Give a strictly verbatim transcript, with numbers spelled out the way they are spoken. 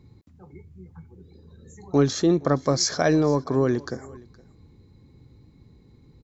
мультфильм про пасхального кролика